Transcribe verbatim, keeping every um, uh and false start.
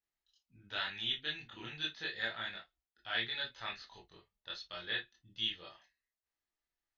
Daneben gründete er eine eigene Tanzgruppe, das Ballett Diva.